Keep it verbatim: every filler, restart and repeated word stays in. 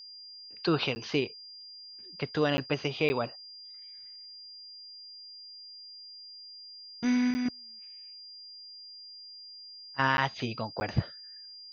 Tuchel, sí, que estuvo en el P S G igual. Mm, Ah, sí, concuerdo.